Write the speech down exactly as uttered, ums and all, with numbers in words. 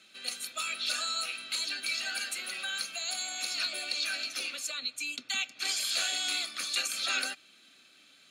My shiny teeth that glisten, just like